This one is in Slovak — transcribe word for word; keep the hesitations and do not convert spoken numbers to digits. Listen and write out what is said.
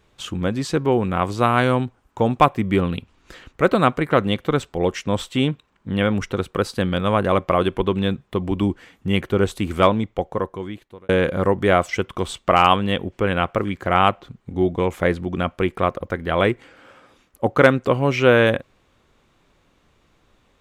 sú medzi sebou navzájom kompatibilní. Preto napríklad niektoré spoločnosti, neviem už teraz presne menovať, ale pravdepodobne to budú niektoré z tých veľmi pokrokových, ktoré robia všetko správne úplne na prvý krát, Google, Facebook napríklad a tak ďalej. Okrem toho, že